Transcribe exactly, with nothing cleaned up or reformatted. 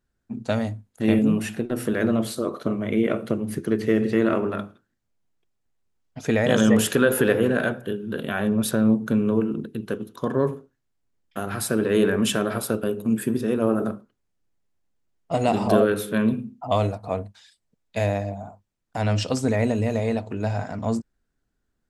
تمام، هي فهمتني. المشكلة في العيلة نفسها أكتر ما إيه، أكتر من فكرة هي بيت عيلة أو لأ. في العيلة يعني ازاي؟ المشكلة في العيلة قبل ال- يعني مثلا ممكن نقول أنت بتقرر على حسب العيلة، مش على حسب هيكون في بيت عيلة ولا لأ آه لا، هقول للجواز، فاهمني؟ هقول لك هقول لك آه انا مش قصدي العيلة اللي هي العيلة كلها، انا قصدي